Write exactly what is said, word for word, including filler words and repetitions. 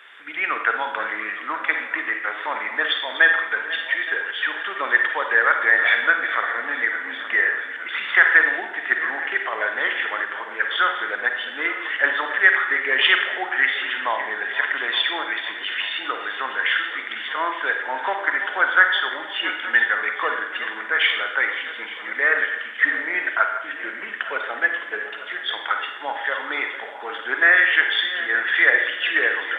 Mili, notamment dans les localités dépassant les neuf cents mètres d'altitude, surtout dans les trois daïras de Ain Hammam et Farhanen et Bouzguez. Et si certaines routes étaient bloquées par la neige durant les premières heures de la matinée, elles ont pu être dégagées progressivement, mais la circulation est restée difficile en raison de la chute des glissances, encore que les trois axes routiers qui mènent vers l'école de Tilouda, Chlata et Fizinkulel, qui culminent à plus de mille trois cents mètres d'altitude, sont pratiquement fermés pour cause de neige, ce qui est un fait habituel.